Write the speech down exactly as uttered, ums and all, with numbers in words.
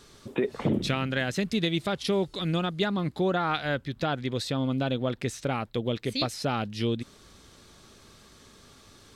Ciao Andrea, sentite, vi faccio, non abbiamo ancora, eh, più tardi possiamo mandare qualche estratto, qualche sì. passaggio di...